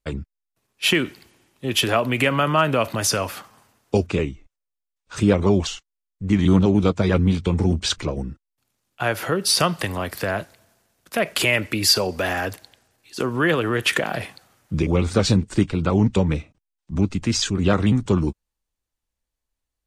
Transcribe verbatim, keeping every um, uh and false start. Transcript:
Shoot. It should help me get my mind off myself. Okay. Here goes. Did you know that I am Milton Roop's clone? I've heard something like that. But that can't be so bad. He's a really rich guy. The wealth doesn't trickle down to me. But it is sure ring to loot.